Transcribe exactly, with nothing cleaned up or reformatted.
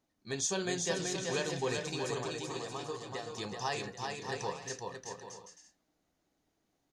Mensualmente hace circular un boletín informativo llamado The Anti-Empire Report.